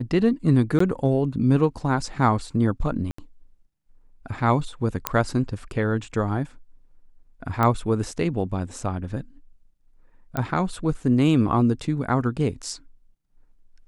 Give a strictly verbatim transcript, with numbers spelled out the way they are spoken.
I did it in a good old middle-class house near Putney. A house with a crescent of carriage drive. A house with a stable by the side of it. A house with the name on the two outer gates.